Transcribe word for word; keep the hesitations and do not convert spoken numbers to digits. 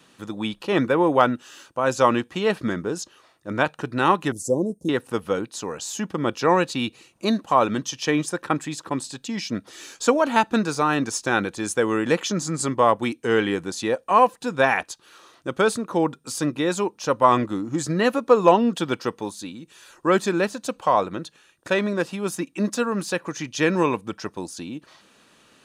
over the weekend. They were won by ZANU-P F members, and that could now give ZANU-P F the votes or a supermajority in Parliament to change the country's constitution. So what happened, as I understand it, is there were elections in Zimbabwe earlier this year. After that, a person called Sengezo Chabangu, who's never belonged to the Triple C, wrote a letter to Parliament claiming that he was the interim Secretary-General of the Triple C,